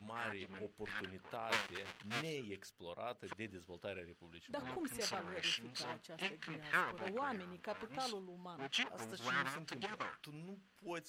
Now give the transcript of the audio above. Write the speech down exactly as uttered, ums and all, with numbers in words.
mari oportunitate neexplorate de dezvoltarea Republicii. Dar cum se va verifica această diaspora? Oamenii, capitalul uman. Asta și nu se întâmplă. Tu nu poți